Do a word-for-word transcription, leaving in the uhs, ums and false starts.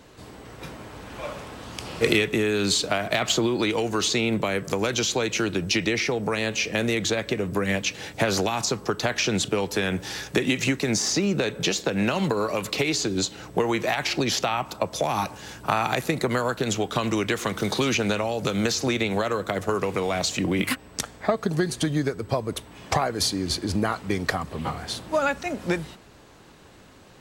It is uh, absolutely overseen by the legislature, the judicial branch, and the executive branch. Has lots of protections built in. That if you can see that just the number of cases where we've actually stopped a plot, uh, I think Americans will come to a different conclusion than all the misleading rhetoric I've heard over the last few weeks. How convinced are you that the public's privacy is, is not being compromised? Well, I think that